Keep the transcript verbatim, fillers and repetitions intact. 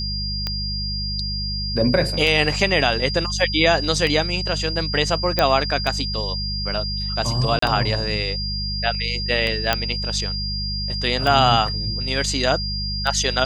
de empresa. En general, este no sería, no sería administración de empresa porque abarca casi todo, ¿verdad? Casi todas las áreas Ah, de, de, admi- de- de administración. Estoy en ah, la ok. Universidad Nacional